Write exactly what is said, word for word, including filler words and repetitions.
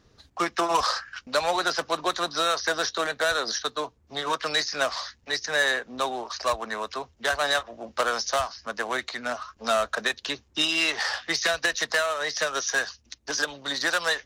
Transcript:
които да могат да се подготвят за следващата Олимпиада, защото нивото наистина, наистина е много слабо нивото. Бях на няколко първенства на девойки, на, на кадетки и истината е, че трябва наистина да се, да се мобилизираме